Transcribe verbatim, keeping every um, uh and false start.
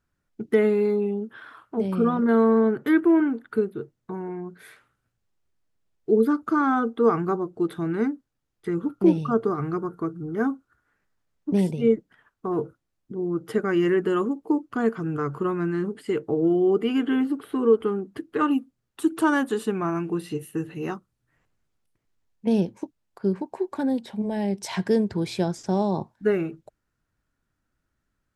네. 어, 네. 그러면 일본 그, 어, 오사카도 안 가봤고 저는 이제 네. 후쿠오카도 안 가봤거든요. 네네. 혹시 어, 뭐 제가 예를 들어 후쿠오카에 간다 그러면은 혹시 어디를 숙소로 좀 특별히 추천해 주실 만한 곳이 있으세요? 네. 후, 그 후쿠오카는 정말 작은 도시여서 네.